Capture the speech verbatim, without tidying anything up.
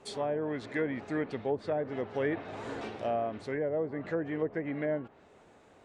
Slider was good. He threw it to both sides of the plate. Um, so yeah, that was encouraging. It looked like he managed